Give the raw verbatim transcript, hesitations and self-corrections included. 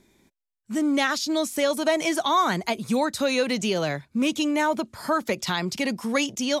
The national sales event is on at your Toyota dealer, making now the perfect time to get a great deal